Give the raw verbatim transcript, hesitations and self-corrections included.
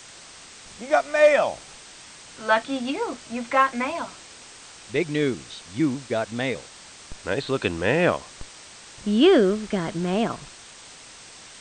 You got mail. Lucky you. You've got mail. Big news. You've got mail. Nice looking mail. You've got mail.